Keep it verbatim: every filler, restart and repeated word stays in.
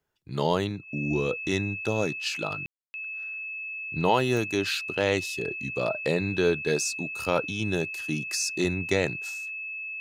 neun Uhr in Deutschland. Neue Gespräche über Ende des Ukraine-Kriegs in Genf.